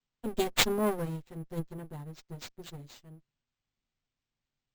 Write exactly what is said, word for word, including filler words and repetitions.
and get some relief in thinking about his disposition.